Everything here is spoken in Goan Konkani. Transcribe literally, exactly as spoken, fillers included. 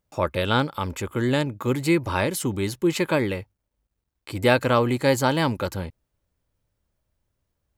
हॉटेलान आमचेकडल्यान गरजेभायर सुबेज पयशे काडले. कित्याक रावलीं काय जालें आमकां थंय.